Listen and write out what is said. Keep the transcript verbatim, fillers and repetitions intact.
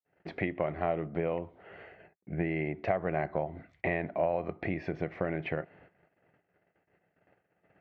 to people on how to build the tabernacle and all the pieces of furniture.